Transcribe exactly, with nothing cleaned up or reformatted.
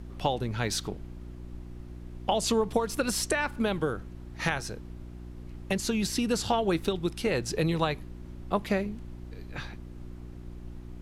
Paulding High School. Also reports that a staff member has it. And so you see this hallway filled with kids, and you're like, okay,